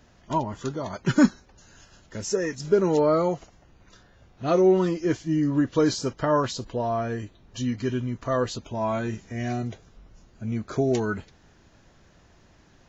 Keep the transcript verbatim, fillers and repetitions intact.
Oh, I forgot. Like I say, it's been a while. Not only if you replace the power supply, do you get a new power supply and a new cord.